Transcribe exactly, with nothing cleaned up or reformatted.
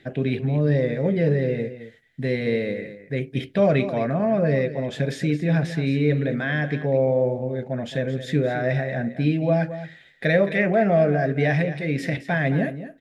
a turismo de, oye, de, de, de histórico, ¿no? De conocer sitios así emblemáticos, de conocer ciudades antiguas. Creo que, bueno, la- el viaje que hice a España